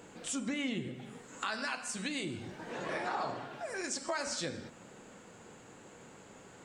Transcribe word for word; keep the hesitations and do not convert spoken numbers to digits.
To be and not to be? You know, it's a question.